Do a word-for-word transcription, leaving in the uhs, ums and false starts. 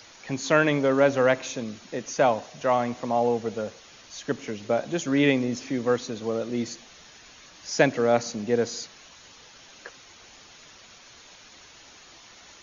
concerning the resurrection itself, drawing from all over the Scriptures. But just reading these few verses will at least center us and get us